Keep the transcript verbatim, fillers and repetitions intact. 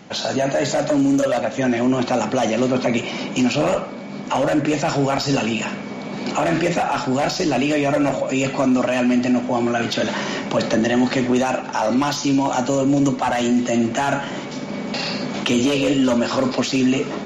Ya está todo el mundo de vacaciones, uno está en la playa, el otro está aquí. Y nosotros, ahora empieza a jugarse la liga. Ahora empieza a jugarse la liga y ahora no, y es cuando realmente nos jugamos la bichuela. Pues tendremos que cuidar al máximo a todo el mundo para intentar que llegue lo mejor posible